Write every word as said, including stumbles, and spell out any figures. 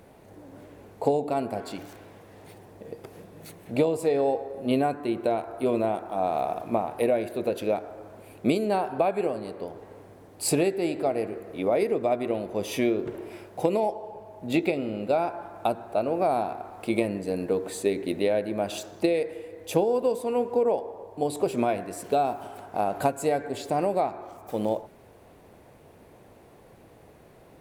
高官たち、行政を担っていたようなあ、まあ、偉い人たちがみんなバビロンへと連れて行かれる、いわゆるバビロン捕囚、この事件があったのが紀元前ろくせいきでありまして、ちょうどその頃、もう少し前ですが、活躍したのがこの